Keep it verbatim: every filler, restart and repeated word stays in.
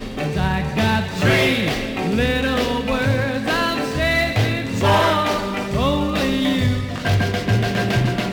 'Cause I got three little words I'm saving for only you.